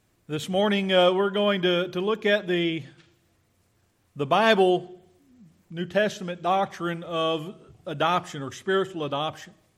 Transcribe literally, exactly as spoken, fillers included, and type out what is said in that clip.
This morning uh, we're going to, to look at the, the Bible, New Testament doctrine of adoption or spiritual adoption.